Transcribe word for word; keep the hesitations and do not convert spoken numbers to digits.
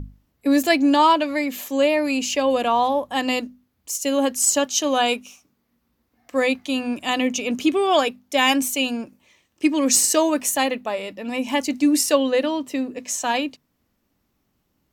it was like not a very flary show at all, and it still had such a like breaking energy, and people were like dancing. People were so excited by it, and they had to do so little to excite.